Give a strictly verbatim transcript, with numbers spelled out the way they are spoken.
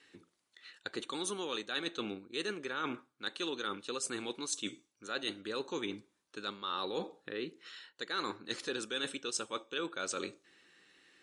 A keď konzumovali, dajme tomu, jeden gram na kilogram telesnej hmotnosti za deň bielkovín, teda málo, hej, tak áno, niektoré z benefitov sa fakt preukázali.